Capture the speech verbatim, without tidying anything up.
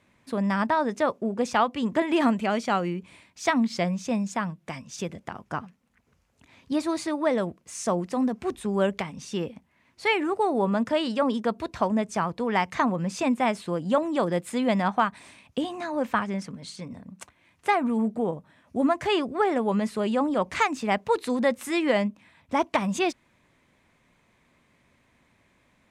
所拿到的这五个小饼跟两条小鱼，向神献上感谢的祷告。耶稣是为了手中的不足而感谢，所以如果我们可以用一个不同的角度来看我们现在所拥有的资源的话，诶，那会发生什么事呢？再如果我们可以为了我们所拥有看起来不足的资源来感谢